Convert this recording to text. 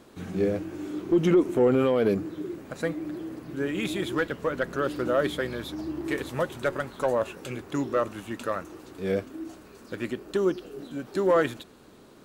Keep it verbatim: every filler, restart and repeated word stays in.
Yeah. What do you look for in an eye then? I think the easiest way to put it across with the eye sign is get as much different colours in the two birds as you can. Yeah. If you get two, the two eyes